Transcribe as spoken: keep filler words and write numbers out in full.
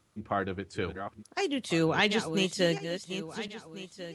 part of it too. I do too. I just need to. I just need to.